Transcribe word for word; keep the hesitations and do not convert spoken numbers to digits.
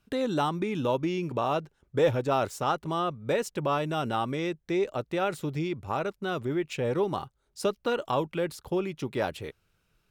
તે લાંબી લોબિઇંગ બાદ, બે હજાર સાત માં બેસ્ટ બાયના નામે, તે અત્યાર સુધી ભારતના વિવિધ શહેરોમાં, સત્તર આઉટલેટ્સ ખોલી ચૂક્યા છે.